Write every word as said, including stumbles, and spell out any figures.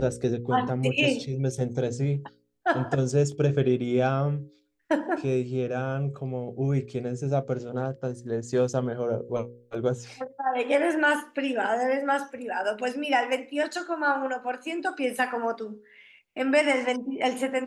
las que se cuentan ¿Ah, sí? muchos chismes entre sí. Entonces preferiría que dijeran como, uy, ¿quién es esa persona tan silenciosa? Mejor o algo así. Vale, que eres más privado, eres más privado. Pues mira, el veintiocho coma uno por ciento piensa como tú. En vez del veinte, el setenta